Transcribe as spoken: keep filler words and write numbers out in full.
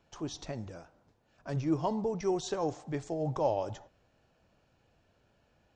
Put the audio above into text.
'twas tender, and you humbled yourself before God.